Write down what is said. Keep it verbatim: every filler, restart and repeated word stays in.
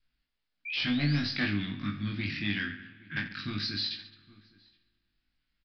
Show me the schedule of movie theater at closest.